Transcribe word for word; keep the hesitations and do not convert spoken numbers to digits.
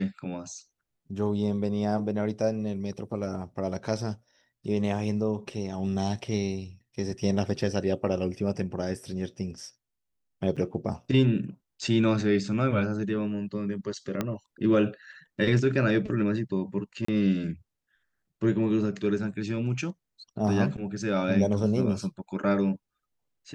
¿Cómo vas? Yo bien, venía, venía ahorita en el metro para la, para la casa y venía viendo que aún nada que, que se tiene la fecha de salida para la última temporada de Stranger Things. Me preocupa. Sí, sí, no se ha visto, ¿no? Igual esa serie lleva un montón de tiempo de espera, ¿no? Igual, he visto que han habido problemas y todo porque, porque como que los actores han crecido mucho, entonces ya Ajá, como que se va a ver ya no son incluso hasta niños. un poco raro.